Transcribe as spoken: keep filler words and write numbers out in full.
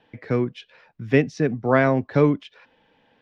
coach, Vincent Brown, coach.